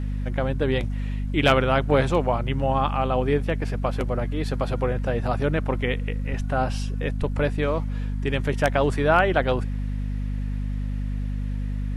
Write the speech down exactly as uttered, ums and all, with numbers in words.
francamente bien. Y la verdad, pues eso, pues animo a, a la audiencia que se pase por aquí, se pase por estas instalaciones, porque estas estos precios tienen fecha de caducidad y la caducidad